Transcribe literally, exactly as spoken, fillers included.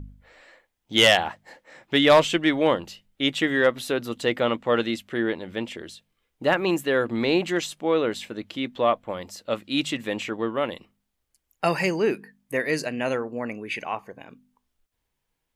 Yeah, but y'all should be warned. Each of your episodes will take on a part of these pre-written adventures. That means there are major spoilers for the key plot points of each adventure we're running. Oh, hey, Luke, there is another warning we should offer them.